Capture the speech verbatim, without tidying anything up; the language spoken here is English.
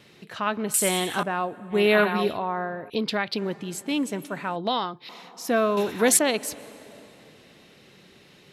cognizant about where we are interacting with these things and for how long. So Rissa explained